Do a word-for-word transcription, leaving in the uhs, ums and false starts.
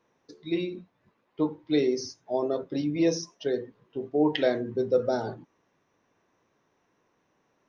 It took place on a previous trip to Portland with the band.